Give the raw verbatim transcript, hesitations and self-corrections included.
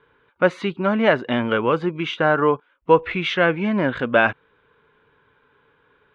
و سیگنالی از انقباض بیشتر رو با پیشروی نرخ بهره